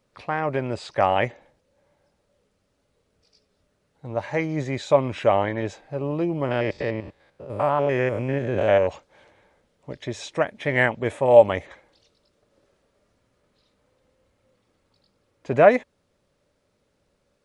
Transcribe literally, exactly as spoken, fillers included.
cloud in the sky, and the hazy sunshine is illuminating the valley of Nidderdale, which is stretching out before me. Today